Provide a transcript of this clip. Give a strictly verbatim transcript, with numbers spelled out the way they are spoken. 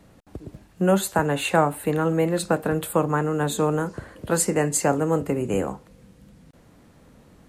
No obstant això, finalment es va transformar en una zona residencial de Montevideo.